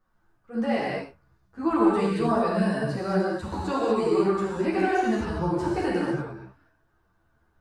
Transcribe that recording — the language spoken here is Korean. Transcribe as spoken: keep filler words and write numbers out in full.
그런데 그걸 먼저 인정하면은 제가 적극적으로 이거를 좀 해결할 수 있는 방법을 찾게 되더라고요.